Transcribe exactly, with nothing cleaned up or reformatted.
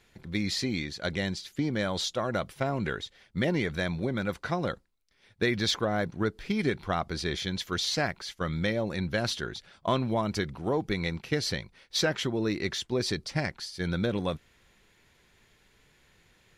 V Cs against female startup founders, many of them women of color. They described repeated propositions for sex from male investors, unwanted groping and kissing, sexually explicit texts in the middle of